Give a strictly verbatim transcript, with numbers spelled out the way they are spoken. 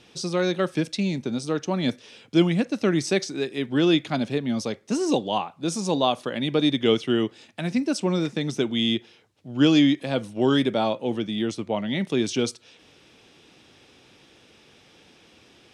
this is our, like our fifteenth and this is our twentieth. But then we hit the thirty-sixth. It really kind of hit me. I was like, this is a lot. This is a lot for anybody to go through. And I think that's one of the things that we really have worried about over the years with Wandering Aimfully is just